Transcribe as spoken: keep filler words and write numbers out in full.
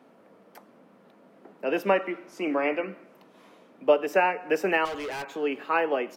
Now this might be, seem random, but this, act, this analogy actually highlights